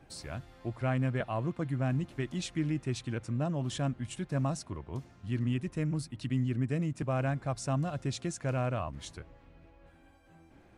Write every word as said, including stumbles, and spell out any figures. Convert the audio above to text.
Rusya, Ukrayna ve Avrupa Güvenlik ve İşbirliği Teşkilatı'ndan oluşan Üçlü Temas Grubu, yirmi yedi Temmuz iki bin yirmiden itibaren kapsamlı ateşkes kararı almıştı.